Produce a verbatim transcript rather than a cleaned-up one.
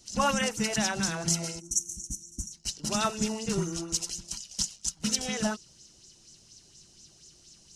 Pobre será na wa mindu.